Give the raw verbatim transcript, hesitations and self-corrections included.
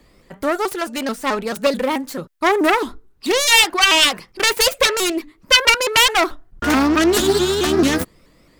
a todos los dinosaurios del rancho. ¡Oh, no! ¡Giagwag! ¡Resiste, Min! ¡Toma mi mano! ¡Toma, niña!